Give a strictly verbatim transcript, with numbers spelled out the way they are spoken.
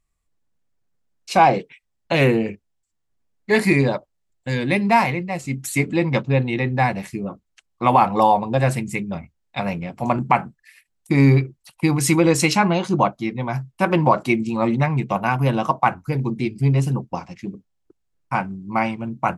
ใช่เออก็คือแบบเออเล่นได้เล่นได้ซิปซิปเล่นกับเพื่อนนี้เล่นได้แต่คือแบบระหว่างรอมันก็จะเซ็งๆหน่อยอะไรเงี้ยเพราะมันปั่นคือคือ Civilization มันก็คือบอร์ดเกมใช่ไหมถ้าเป็นบอร์ดเกมจริงเรานั่งอยู่ต่อหน้าเพื่อนแล้วก็ปั่นเพื่อนกุนตีนเพื่อนได้สนุกกว่าแต่คือผ่านไมค์มันปั่น